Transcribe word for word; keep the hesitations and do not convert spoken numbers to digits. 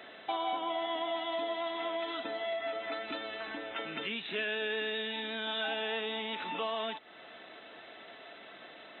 Dzisiaj